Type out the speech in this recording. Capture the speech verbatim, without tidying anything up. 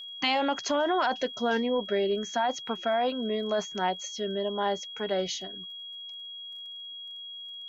They are nocturnal at the colonial breeding sites, preferring moonless nights to minimize predation.